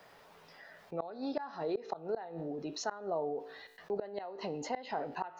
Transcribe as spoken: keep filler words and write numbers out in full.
我依家喺粉嶺蝴蝶山路，附近有停車場泊